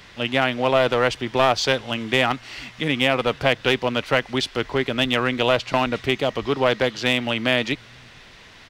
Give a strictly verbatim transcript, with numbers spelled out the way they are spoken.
They're going well over Ashby Blast, settling down, getting out of the pack deep on the track. Whisper Quick, and then Yaringa Lash trying to pick up a good way back. Zamley Magic.